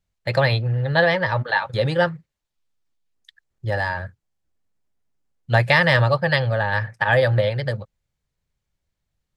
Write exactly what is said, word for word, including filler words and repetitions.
Tại câu này nó đoán là ông là ông dễ biết lắm. Giờ là loại cá nào mà có khả năng gọi là tạo ra dòng điện để từ